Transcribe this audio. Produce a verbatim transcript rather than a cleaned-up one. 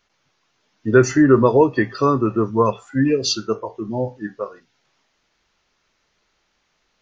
Il a fui le Maroc et craint de devoir fuir cet appartement et Paris.